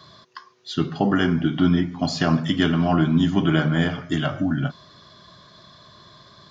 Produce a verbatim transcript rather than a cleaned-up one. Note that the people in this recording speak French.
Ce problème de données concerne également le niveau de la mer et la houle.